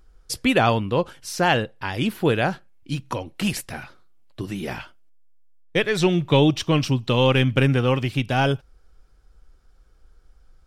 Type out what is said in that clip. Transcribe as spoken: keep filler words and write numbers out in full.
Respira hondo, sal ahí fuera y conquista tu día. ¿Eres un coach, consultor, emprendedor digital?